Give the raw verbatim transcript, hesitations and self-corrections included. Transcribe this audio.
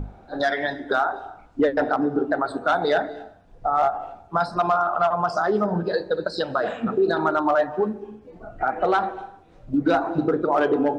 penyaringan juga ya, yang kami berikan masukan ya. Uh, mas nama nama Mas Ahy memang memiliki elektabilitas yang baik, tapi nama-nama lain pun uh, telah juga diberikan oleh Demokrat.